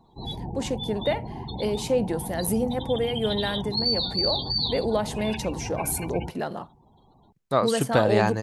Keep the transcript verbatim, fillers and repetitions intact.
Bu şekilde e, şey diyorsun, yani zihin hep oraya yönlendirme yapıyor ve ulaşmaya çalışıyor aslında o plana. Ha, Bu mesela süper yani.